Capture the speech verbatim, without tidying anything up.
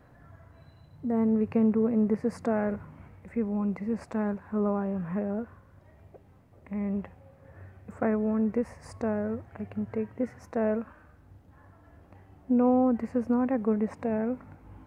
Then we can do in this style. If you want this style, hello, I am here. And if I want this style, I can take this style. No, this is not a good style.